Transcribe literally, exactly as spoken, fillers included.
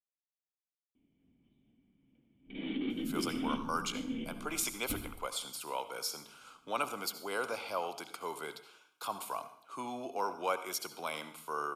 It feels like we're emerging, and pretty significant questions through all this, and one of them is, where the hell did COVID come from? Who or what is to blame for